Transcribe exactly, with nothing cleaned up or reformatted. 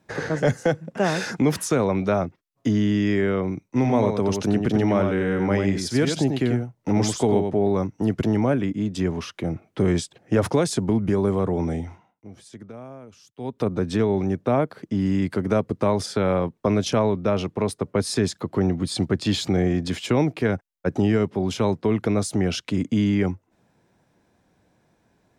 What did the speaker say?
показаться. Ну, в целом, да. И, ну, мало, мало того, что, что не принимали мои сверстники мужского пола, не принимали и девушки. То есть я в классе был белой вороной. Всегда что-то доделал не так, и когда пытался поначалу даже просто подсесть к какой-нибудь симпатичной девчонке, от нее я получал только насмешки. И